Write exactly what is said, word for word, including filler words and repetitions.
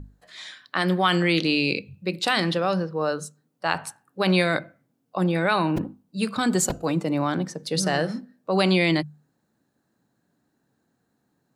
And one really big challenge about it was that when you're on your own, you can't disappoint anyone except yourself. Mm-hmm. But when you're in a